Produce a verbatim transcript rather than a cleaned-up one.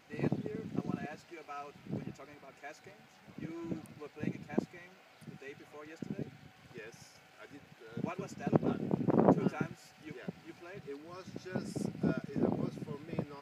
Dan here. I want to ask you about, when you're talking about cash games, you were playing a cash game the day before yesterday? Yes, I did. Uh, what was that about? Two uh, times you, yeah. you played? It was just, uh, it was for me not